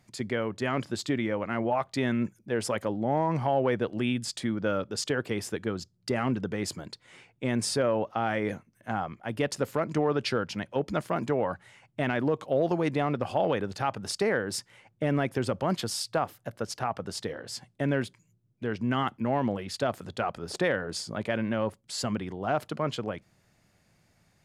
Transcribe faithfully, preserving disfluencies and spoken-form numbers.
to go down to the studio, and I walked in. There's like a long hallway that leads to the the staircase that goes down to the basement. And so I um, I get to the front door of the church, and I open the front door, and I look all the way down to the hallway to the top of the stairs, and like there's a bunch of stuff at the top of the stairs, and there's there's not normally stuff at the top of the stairs. Like I didn't know if somebody left a bunch of like